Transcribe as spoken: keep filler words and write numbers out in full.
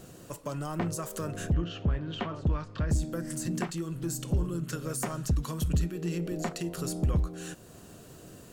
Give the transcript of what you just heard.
auf Bananensaft, dann lutsch meinen Schwanz. Du hast dreißig Battles hinter dir und bist uninteressant. Du kommst mit Hibbidi Hibbidi Tetris-Block.